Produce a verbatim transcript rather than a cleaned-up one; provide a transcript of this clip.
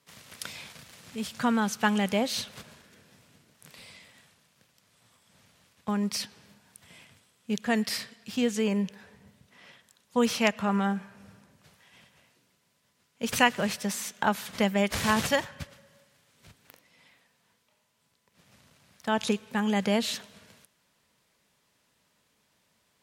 Ich komme aus Bangladesch und ihr könnt hier sehen, wo ich herkomme. Ich zeige euch das auf der Weltkarte. Dort liegt Bangladesch.